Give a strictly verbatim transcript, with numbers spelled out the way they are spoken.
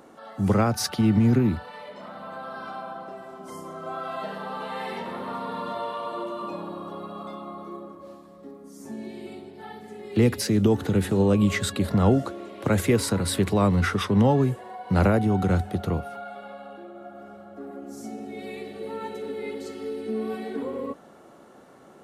братские миры. Лекции доктора филологических наук профессора Светланы Шишуновой на радио Град Петров.